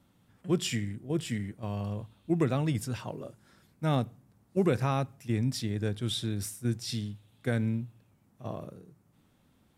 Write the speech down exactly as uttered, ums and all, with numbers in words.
我举我举呃 Uber 当例子好了，那 Uber 它连接的就是司机跟呃